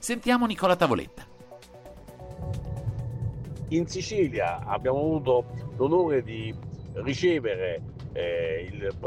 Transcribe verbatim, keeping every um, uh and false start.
Sentiamo Nicola Tavoletta. In Sicilia abbiamo avuto l'onore di ricevere eh, il